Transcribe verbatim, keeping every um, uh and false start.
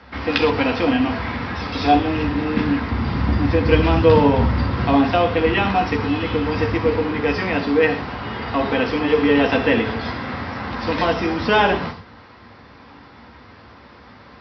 centro de operaciones, ¿no? O sea, un, un, un centro de mando avanzado que le llaman, se comunican con ese tipo de comunicación y a su vez a operaciones vía satélite. Son fáciles de usar.